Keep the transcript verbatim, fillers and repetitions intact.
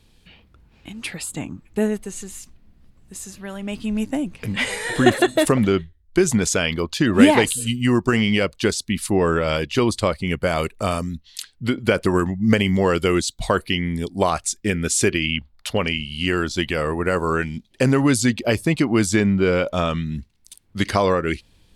Interesting. This is this is really making me think. And brief, from the business angle too, right? Yes. Like you, you were bringing up just before uh, Jill was talking about um, th- that there were many more of those parking lots in the city twenty years ago or whatever, and and there was a, I think it was in the um, the Colorado